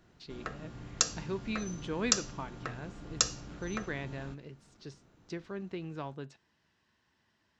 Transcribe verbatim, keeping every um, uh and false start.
appreciate it. I hope you enjoy the podcast. It's pretty random. It's just different things all the time.